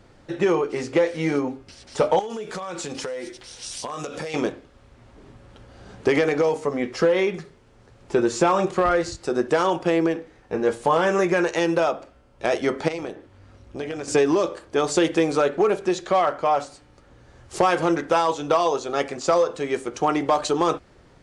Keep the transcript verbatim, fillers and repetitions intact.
do is get you to only concentrate on the payment. They're going to go from your trade to the selling price to the down payment, and they're finally going to end up at your payment. And they're going to say, look, they'll say things like, what if this car costs five hundred thousand dollars and I can sell it to you for twenty bucks a month?